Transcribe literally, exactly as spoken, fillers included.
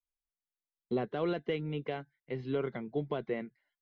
La taula tècnica és l'òrgan competent